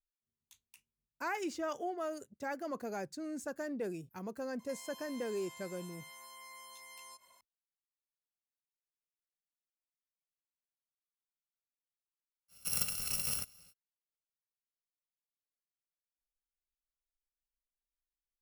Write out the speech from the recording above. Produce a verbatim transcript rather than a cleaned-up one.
Aisha Umar ta gama karatun sakandare a makarantar sakandare ta Rano.